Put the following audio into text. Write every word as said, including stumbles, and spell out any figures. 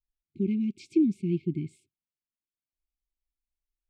これは父の財布です。